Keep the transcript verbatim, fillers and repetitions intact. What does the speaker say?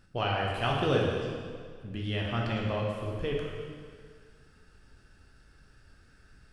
Why, I have calculated it, and began hunting about for the paper.